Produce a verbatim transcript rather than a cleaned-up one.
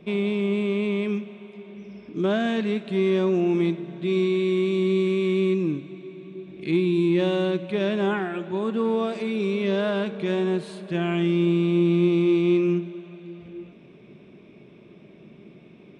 مالك يوم الدين إياك نعبد وإياك نستعين